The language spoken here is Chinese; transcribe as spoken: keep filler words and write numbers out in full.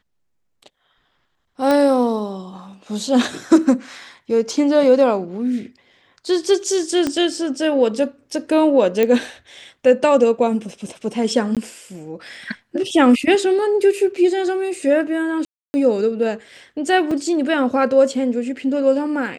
哎呦，不是，有听着有点儿无语。这这这这这是这我这这跟我这个的道德观不不不太相符。你想学什么你就去 B 站上面学，别人让有，对不对？你再不济，你不想花多钱，你就去拼多多上买。